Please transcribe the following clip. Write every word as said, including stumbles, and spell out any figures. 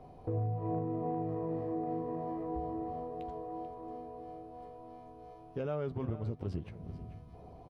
Y a la vez volvemos a tresillo.